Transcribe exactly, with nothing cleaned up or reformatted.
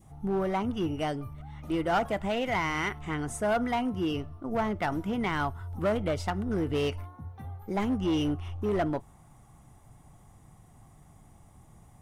mua láng giềng gần. Điều đó cho thấy là hàng xóm láng giềng nó quan trọng thế nào với đời sống người Việt. Láng giềng như là một